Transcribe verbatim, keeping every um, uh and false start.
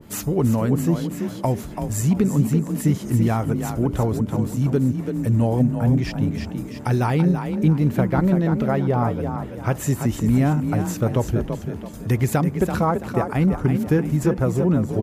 zweiundneunzig auf siebenundsiebzig im Jahre zweitausendsieben enorm angestiegen. Allein in den vergangenen drei Jahren hat sie sich mehr als verdoppelt. Der Gesamtbetrag der Einkünfte dieser Personengruppe